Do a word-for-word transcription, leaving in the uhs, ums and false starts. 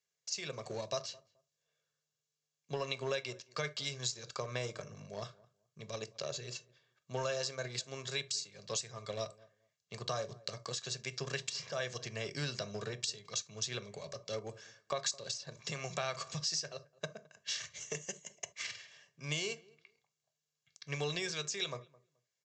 silmäkuopat. Mulla on niinku legit, kaikki ihmiset, jotka on meikannut mua, niin valittaa siitä. Mulla ei esimerkiksi mun ripsi on tosi hankala niinku taivuttaa, koska se vitun ripsi taivutin ei yltä mun ripsiin, koska mun silmäkuopat on joku kaksitoista senttiä mun pääkopan sisällä. niin, niin mulla on niin syvät silmä,